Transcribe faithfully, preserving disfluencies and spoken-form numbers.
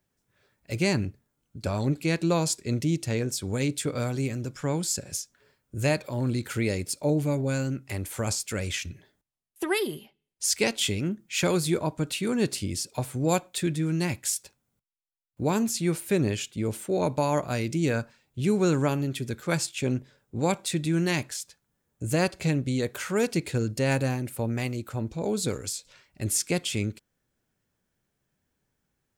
Again, don't get lost in details way too early in the process. That only creates overwhelm and frustration. three. Sketching shows you opportunities of what to do next. Once you've finished your four-bar idea, you will run into the question, what to do next? That can be a critical dead end for many composers, and sketching